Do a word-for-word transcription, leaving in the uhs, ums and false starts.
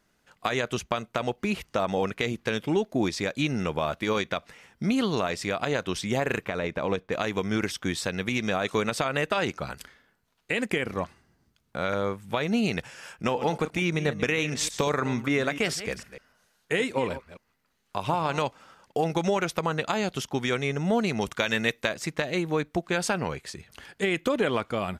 Ajatuspanttaamo Pihtaamo on kehittänyt lukuisia innovaatioita. Millaisia ajatusjärkäleitä olette aivomyrskyissänne viime aikoina saaneet aikaan? En kerro. Öö, vai niin? No onko tiiminne brainstorm vielä kesken? Ei ole. Ahaa, no onko muodostamanne ajatuskuvio niin monimutkainen, että sitä ei voi pukea sanoiksi? Ei todellakaan.